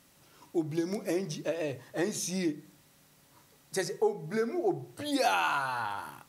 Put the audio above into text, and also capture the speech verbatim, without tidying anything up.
Oblemu enji eh ensie. C'est oblemu obia.